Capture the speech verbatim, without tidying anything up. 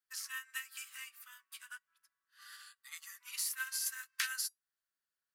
زندگی حیفم کرد دیگه نیست دست دست